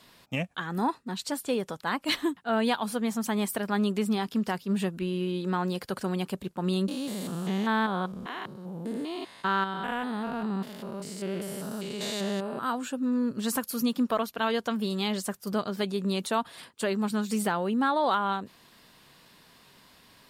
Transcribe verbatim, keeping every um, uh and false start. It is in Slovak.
Nie? Áno, našťastie je to tak. Ja osobne som sa nestretla nikdy s nejakým takým, že by mal niekto k tomu nejaké pripomienky. A, a už, že sa chcú s niekým porozprávať o tom víne, že sa chcú dozvedieť niečo, čo ich možno vždy zaujímalo a